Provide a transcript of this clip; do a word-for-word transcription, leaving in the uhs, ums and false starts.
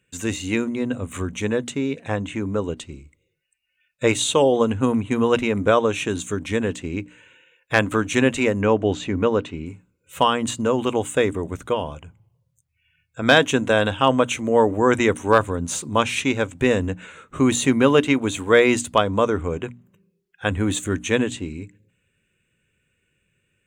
is this union of virginity and humility. A soul in whom humility embellishes virginity, and virginity ennobles humility, finds no little favor with God. Imagine then how much more worthy of reverence must she have been whose humility was raised by motherhood, and whose virginity